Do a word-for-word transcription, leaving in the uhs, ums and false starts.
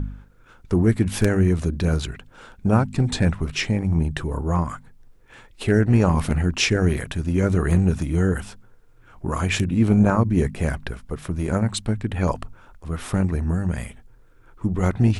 The wicked fairy of the desert, not content with chaining me to a rock, carried me off in her chariot to the other end of the earth, where I should even now be a captive but for the unexpected help of a friendly mermaid, who brought me